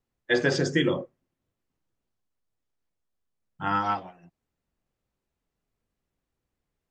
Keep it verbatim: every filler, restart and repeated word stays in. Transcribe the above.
¿Es de ese estilo? Ah, vale.